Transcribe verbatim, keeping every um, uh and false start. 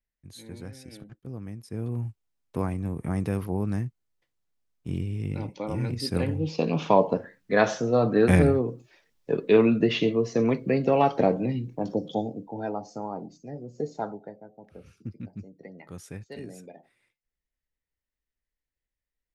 dos exercícios, Hum, mas pelo menos eu tô indo, eu ainda vou, né? não, E, e pelo é menos o isso, treino eu, você não falta. Graças a Deus é, eu, eu, eu deixei você muito bem idolatrado, né? Então, com, com relação a isso, né? Você sabe o que é que acontece se ficar sem treinar. com Você certeza. lembra?